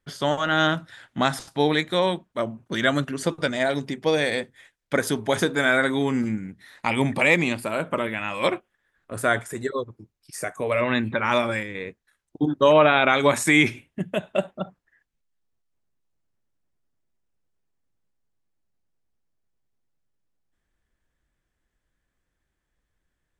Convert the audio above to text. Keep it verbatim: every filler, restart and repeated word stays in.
personas, más público, pa- pudiéramos incluso tener algún tipo de presupuesto y tener algún, algún premio, ¿sabes? Para el ganador. O sea, qué sé yo, quizá cobrar una entrada de un dólar, algo así.